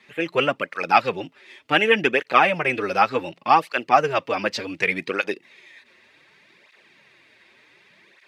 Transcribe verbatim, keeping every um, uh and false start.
கொல்லப்பட்டுள்ளதாகவும் பனிரெண்டு பேர் காயமடைந்துள்ளதாகவும் ஆப்கன் பாதுகாப்பு அமைச்சகம் தெரிவித்துள்ளது.